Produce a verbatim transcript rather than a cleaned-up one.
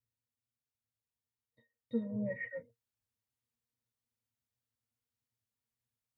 对，我也是。